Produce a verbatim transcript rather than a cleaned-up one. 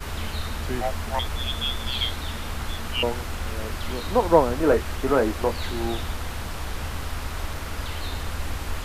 Wrong, like, not wrong, I mean like, you know, like it's not true.